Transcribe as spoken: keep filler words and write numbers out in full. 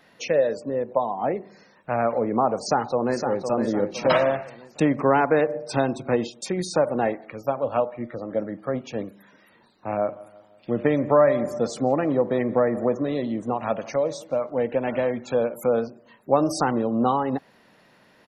chairs nearby, uh, or you might have sat on it, sat or it's under it, your chair. Do grab it, turn to page two seventy-eight, because that will help you, because I'm going to be preaching. Uh, we're being brave this morning. You're being brave with me. You've not had a choice, but we're going to go to for First Samuel nine.